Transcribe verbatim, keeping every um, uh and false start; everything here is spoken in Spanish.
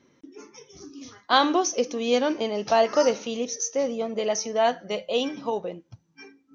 Ambos estuvieron en el palco del Philips Stadion de la ciudad de Eindhoven.